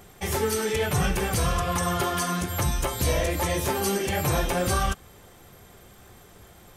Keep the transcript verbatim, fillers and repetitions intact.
सूर्य भगवान, जय जय सूर्य भगवान।